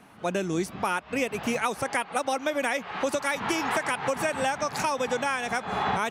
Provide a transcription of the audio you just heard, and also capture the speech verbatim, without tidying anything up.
วันเดอร์ลุยส์ปาดเรียดอีกทีเอาสกัดแล้วบอลไม่ไปไหนโคโซกายยิงสกัดบนเส้นแล้วก็เข้าไปจนได้นะครับ